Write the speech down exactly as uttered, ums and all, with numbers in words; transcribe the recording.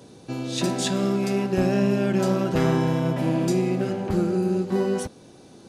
시청이 내려다 보이는 그곳